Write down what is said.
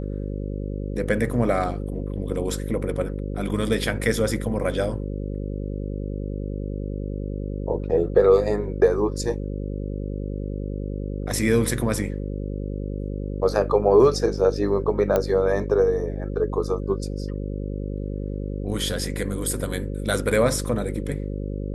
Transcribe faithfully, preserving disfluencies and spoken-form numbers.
Depende como la, como, como que lo busque, que lo preparen. Algunos le echan queso así como rallado. Ok, pero en, de dulce, Así de dulce como así. o sea, como dulces, así una combinación entre, entre cosas dulces. Uy, así que me gusta también. Las brevas con arequipe.